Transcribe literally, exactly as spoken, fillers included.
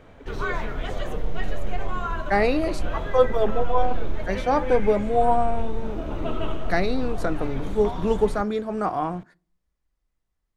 Cái tôi vừa mua cái shop tôi vừa mua cái sản phẩm glucosamine hôm nọ.